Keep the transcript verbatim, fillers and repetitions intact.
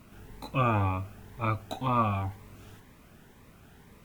ቋ አቋ